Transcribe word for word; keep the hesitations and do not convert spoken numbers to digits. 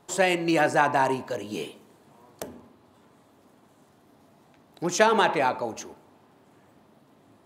હુસૈનની અઝાદારી કરીએ. હું શા માટે આ કહું છું?